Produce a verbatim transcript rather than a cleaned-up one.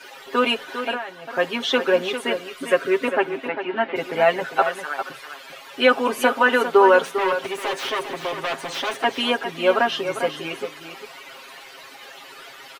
Тори, ранее входивший в границы закрытых административно-территориальных образований. Ее курсах валют: доллар сто пятьдесят шесть рублей двадцать шесть копеек, евро шестьдесят девять.